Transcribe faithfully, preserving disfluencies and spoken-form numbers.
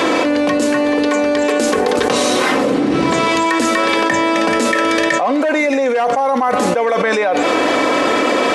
ಅಂಗಡಿಯಲ್ಲಿ ವ್ಯಾಪಾರ ಮಾಡ್ತಿದ್ದವಳ ಮೇಲೆ